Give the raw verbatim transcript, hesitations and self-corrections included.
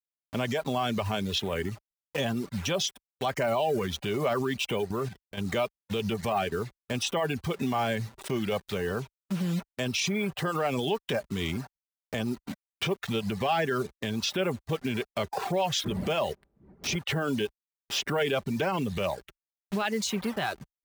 And I get in line behind this lady, and just like I always do, I reached over and got the divider and started putting my food up there. Mm-hmm. And she turned around and looked at me and took the divider, and instead of putting it across the belt, she turned it straight up and down the belt. Why did she do that?